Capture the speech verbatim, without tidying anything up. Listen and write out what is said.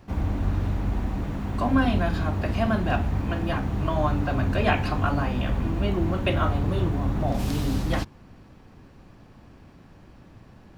ก็ไม่นะครับแต่แค่มันแบบมันอยากนอนแต่มันก็อยากทำอะไรอ่ะไม่รู้มันเป็นอะไรไม่รู้หมอมีอยาก